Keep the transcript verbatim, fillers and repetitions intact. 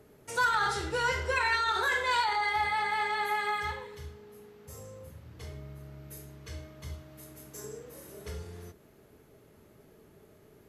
Such a good girl, honey.